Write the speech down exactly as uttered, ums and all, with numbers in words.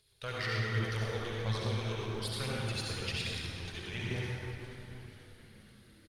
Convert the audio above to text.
Также эта работа позволила устранить исторические злоупотребления